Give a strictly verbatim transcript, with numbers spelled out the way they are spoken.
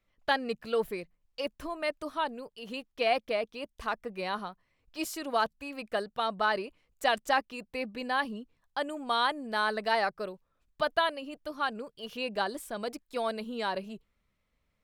ਤਾਂ ਨਿਕਲ਼ੋ ਫਿਰ ਇੱਥੋਂ ਮੈਂ ਤੁਹਾਨੂੰ ਇਹ ਕਹਿ ਕਹਿ ਕੇ ਥੱਕ ਗਿਆ ਹਾਂ ਕੀ ਸ਼ੁਰੂਆਤੀ ਵਿਕਲਪਾਂ ਬਾਰੇ ਚਰਚਾ ਕੀਤੇ ਬਿਨਾਂ ਹੀ ਅਨੁਮਾਨ ਨਾ ਲਗਾਇਆ ਕਰੋ, ਪਤਾ ਨਹੀਂ ਤੁਹਾਨੂੰ ਇਹ ਗੱਲ ਸਮਝ ਕਿਉਂ ਨਹੀਂ ਆ ਰਹੀ।